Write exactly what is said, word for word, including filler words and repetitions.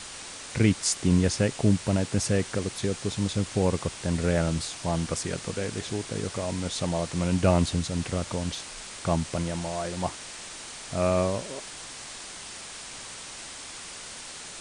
Ritstin ja se kumppaneiden seikkailut sijoittuu semmoisen Forgotten Realms-fantasiatodellisuuteen, joka on myös samalla tämmöinen Dungeons and Dragons-kampanjamaailma. Öö,